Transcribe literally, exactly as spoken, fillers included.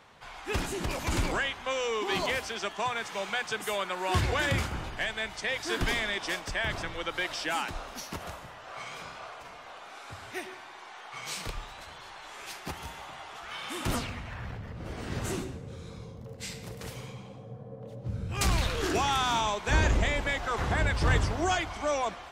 Great move. He gets his opponent's momentum going the wrong way and then takes advantage and tags him with a big shot. Wow, that haymaker penetrates right through him.